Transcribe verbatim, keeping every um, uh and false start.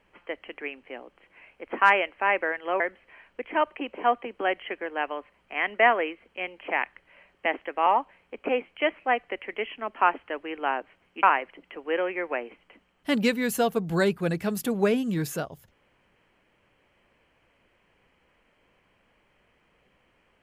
to Dreamfields. It's high in fiber and low carbs, which help keep healthy blood sugar levels and bellies in check. Best of all, it tastes just like the traditional pasta we love. You arrived to whittle your waist. And give yourself a break when it comes to weighing yourself.